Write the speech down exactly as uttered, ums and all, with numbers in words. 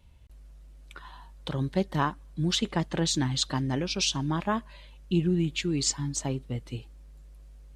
Tronpeta musika tresna eskandaloso samarra iruditu izan zait beti.